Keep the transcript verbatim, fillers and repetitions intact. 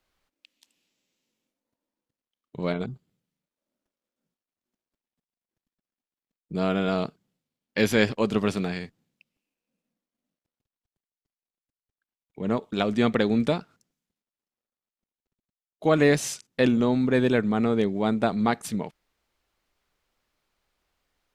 Bueno, no, no, no. Ese es otro personaje. Bueno, la última pregunta. ¿Cuál es el nombre del hermano de Wanda Maximoff?